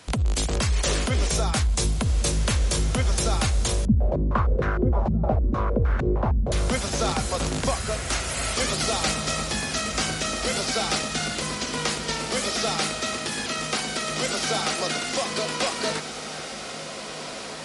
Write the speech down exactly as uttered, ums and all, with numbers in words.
Riverside, Riverside, Riverside, motherfucker. Riverside, Riverside, Riverside, Riverside, motherfucker, fucker.